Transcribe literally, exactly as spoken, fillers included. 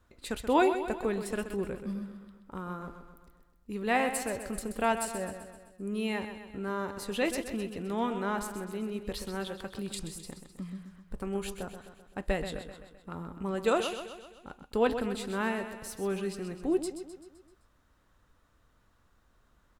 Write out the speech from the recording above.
чертой такой литературы а, является концентрация не на сюжете книги, но на становлении персонажа как личности. Потому что, опять же, а, молодежь только начинает свой жизненный путь